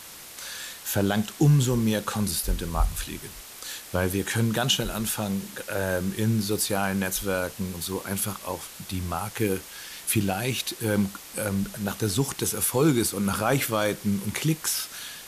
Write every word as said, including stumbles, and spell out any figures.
verlangt umso mehr konsistente Markenpflege. Weil wir können ganz schnell anfangen, ähm, in sozialen Netzwerken und so einfach auch die Marke vielleicht ähm, ähm, nach der Sucht des Erfolges und nach Reichweiten und Klicks